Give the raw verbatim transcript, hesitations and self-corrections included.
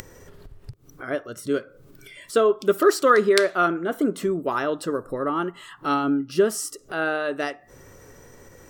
All right, let's do it. So the first story here, um, nothing too wild to report on, um, just uh, that